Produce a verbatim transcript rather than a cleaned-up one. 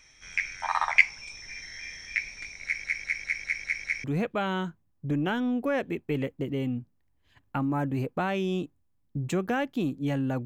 ndu heɓa ndu nangoya ɓiɓɓe leɗɗe ɗen, amma ndu heɓayi jogaaki yalla